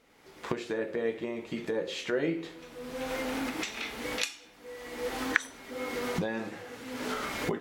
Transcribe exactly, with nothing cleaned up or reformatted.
Push that back in, keep that straight. Then